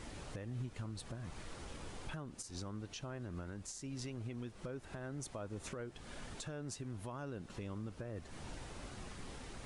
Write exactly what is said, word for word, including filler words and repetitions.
Then he comes back, pounces on the Chinaman, and seizing him with both hands by the throat, turns him violently on the bed.